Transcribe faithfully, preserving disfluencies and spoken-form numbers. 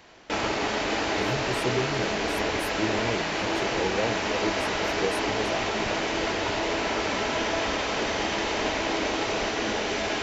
Během působení na ministerstvu mimo jiné připravoval novelu vysokoškolského zákona.